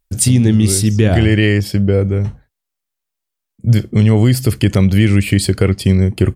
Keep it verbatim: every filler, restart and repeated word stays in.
картинами себя. Галерея себя, да. У него выставки, там, движущиеся картины Кир...